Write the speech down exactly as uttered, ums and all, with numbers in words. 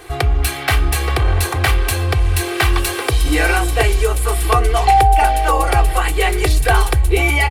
Мне раздается звонок, которого я не ждал, и я